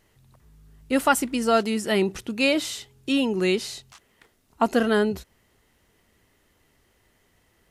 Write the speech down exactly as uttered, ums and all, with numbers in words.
Eu faço episódios em português e inglês, alternando.